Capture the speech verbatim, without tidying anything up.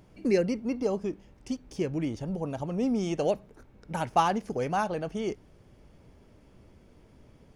เดียวนิดนิดเดียวคือที่เขี่ยบุหรี่ชั้นบนนะครับมันไม่มีแต่ว่าดาดฟ้านี่สวยมากเลยนะพี่